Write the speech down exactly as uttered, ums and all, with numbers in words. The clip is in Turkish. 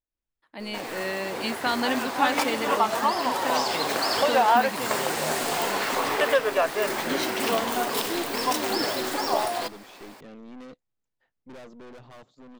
Hani, eee, insanların bu tarz şeyleri alışmasını çok hoşuma gidiyor. Bir şey, yani yine biraz böyle hafızamız